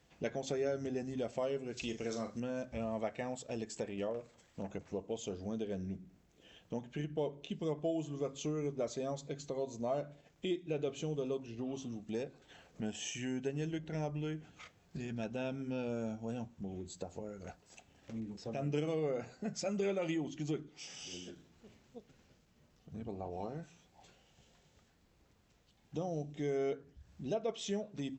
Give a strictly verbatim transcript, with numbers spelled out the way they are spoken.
La conseillère Mélanie Lefebvre, qui est présentement en vacances à l'extérieur, donc elle ne pouvait pas se joindre à nous. Donc, qui propose l'ouverture de la séance extraordinaire et l'adoption de l'ordre du jour, s'il vous plaît? Monsieur Daniel-Luc Tremblay et Madame, euh, voyons, maudite affaire, Sandra, euh, Sandra Loriot, excusez. On pour l'avoir. Donc, euh, l'adoption des